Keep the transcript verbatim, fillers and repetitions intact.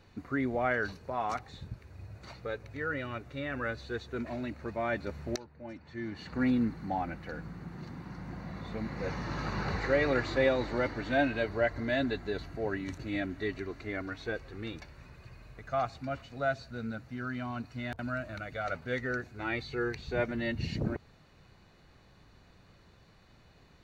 pre-wired box, but Furrion camera system only provides a four point two screen monitor. So the trailer sales representative recommended this four U Cam digital camera set to me. It costs much less than the Furrion camera, and I got a bigger, nicer seven inch screen.